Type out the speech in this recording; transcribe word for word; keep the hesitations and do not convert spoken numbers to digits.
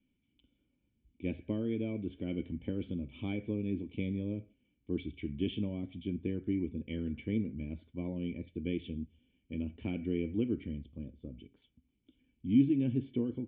Gaspari et al. Describe a comparison of high-flow nasal cannula versus traditional oxygen therapy with an air entrainment mask following extubation in a cadre of liver transplant subjects. Using a historical